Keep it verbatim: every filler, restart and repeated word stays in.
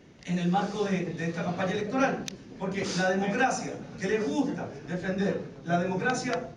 en el marco de, de esta campaña electoral. Porque la democracia, que les gusta defender, la democracia